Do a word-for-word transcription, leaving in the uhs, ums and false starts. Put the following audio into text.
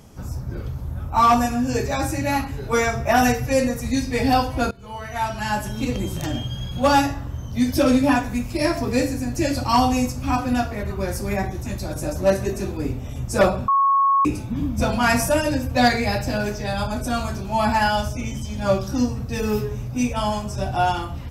All in the hood. Y'all see that? Where L A Fitness, it used to be a health club going out, now it's a kidney center. What? You so you have to be careful. This is intentional. All these popping up everywhere, so we have to attend to ourselves. Let's get to the weed. So, so my son is thirty. I told y'all. My son went to Morehouse. He's you know cool dude. He owns a. Um,